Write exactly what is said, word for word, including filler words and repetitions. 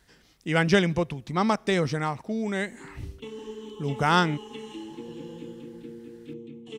I Vangeli un po' tutti, ma Matteo ce n'ha alcune, Luca anche.